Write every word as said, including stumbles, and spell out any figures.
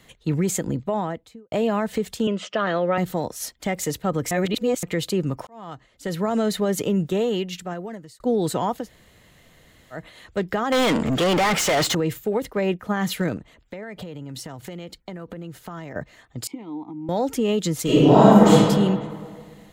He recently bought two A R fifteen style rifles. Texas Public Safety Director Steve McCraw says Ramos was engaged by one of the school's officers, but got in and gained access to a fourth grade classroom, barricading himself in it and opening fire until a multi-agency team